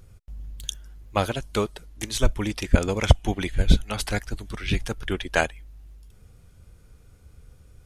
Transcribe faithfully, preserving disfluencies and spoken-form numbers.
Malgrat tot, dins la política d'obres públiques no es tracta d'un projecte prioritari.